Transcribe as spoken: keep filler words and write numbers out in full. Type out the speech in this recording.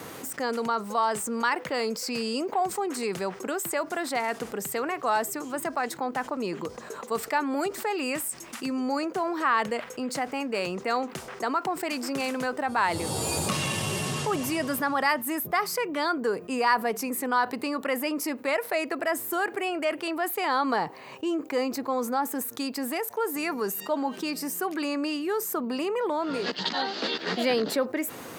Buscando uma voz marcante e inconfundível para o seu projeto, para o seu negócio, você pode contar comigo. Vou ficar muito feliz e muito honrada em te atender. Então, dá uma conferidinha aí no meu trabalho. O Dia dos Namorados está chegando e a Avatim Sinop tem o presente perfeito para surpreender quem você ama. Encante com os nossos kits exclusivos, como o kit Sublime e o Sublime Lume. Gente, eu preciso...